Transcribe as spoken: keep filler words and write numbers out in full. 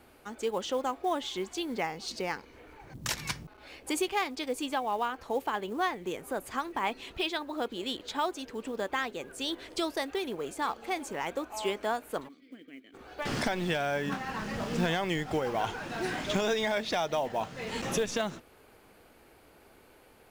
结果收到货时竟然是这样。仔细看，这个细胶娃娃头发凌乱，脸色苍白，配上不合比例、超级突出的大眼睛，就算对你微笑，看起来都觉得怎么怪怪的。看起来很像女鬼吧？就是应该会吓到吧？就像。